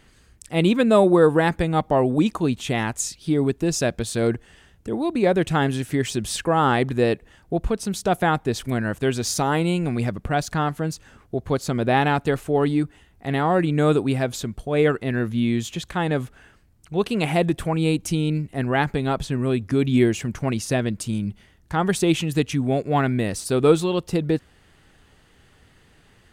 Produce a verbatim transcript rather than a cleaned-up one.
And even though we're wrapping up our weekly chats here with this episode, there will be other times if you're subscribed that we'll put some stuff out this winter. If there's a signing and we have a press conference, we'll put some of that out there for you. And I already know that we have some player interviews, just kind of looking ahead to twenty eighteen and wrapping up some really good years from twenty seventeen. Conversations that you won't want to miss. So those little tidbits